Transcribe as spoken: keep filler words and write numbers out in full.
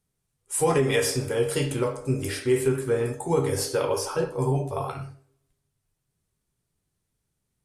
Vor dem Ersten Weltkrieg lockten die Schwefelquellen Kurgäste aus halb Europa an.